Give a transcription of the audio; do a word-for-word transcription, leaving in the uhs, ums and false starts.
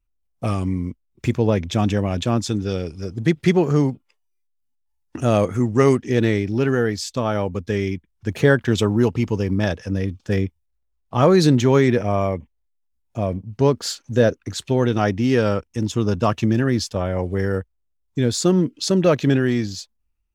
um, people like John Jeremiah Johnson, the the, the people who uh, who wrote in a literary style, but they the characters are real people they met, and they they. I always enjoyed uh, uh, books that explored an idea in sort of the documentary style, where you know some some documentaries